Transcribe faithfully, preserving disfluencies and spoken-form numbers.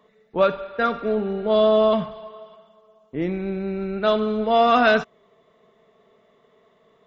واتقوا الله إن الله